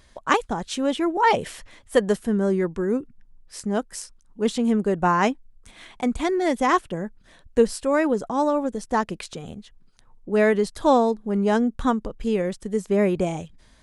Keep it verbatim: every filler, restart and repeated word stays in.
"I thought she was your wife," said the familiar brute, Snooks, wishing him goodbye. And ten minutes after, the story was all over the stock exchange, where it is told when young Pump appears to this very day.